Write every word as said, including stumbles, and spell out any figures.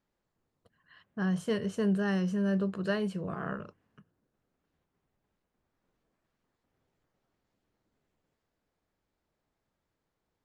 啊，现现在现在都不在一起玩儿了。